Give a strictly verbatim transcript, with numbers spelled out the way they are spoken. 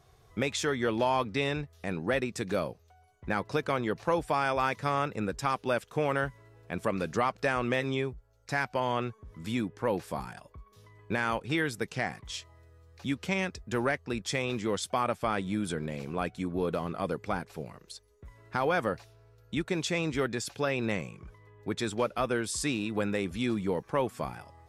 Make sure you're logged in and ready to go. Now click on your profile icon in the top left corner, and from the drop-down menu, tap on View Profile. Now, here's the catch. You can't directly change your Spotify username like you would on other platforms. However, you can change your display name, which is what others see when they view your profile.